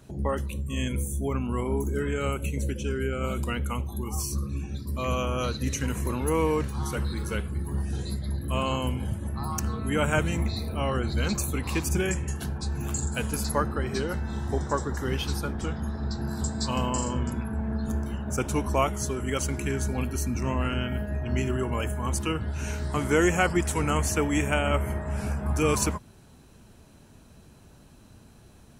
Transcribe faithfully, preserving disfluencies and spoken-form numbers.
Park in Fordham Road area, Kingsbridge area, Grand Concourse, uh, D-Train in Fordham Road, exactly, exactly. Um, we are having our event for the kids today at this park right here, Hope Park Recreation Center. Um, it's at two o'clock, so if you got some kids who want to do some drawing, and meet a real life monster, I'm very happy to announce that we have the